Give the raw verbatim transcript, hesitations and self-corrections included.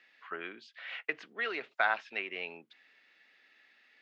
cruise. It's really a fascinating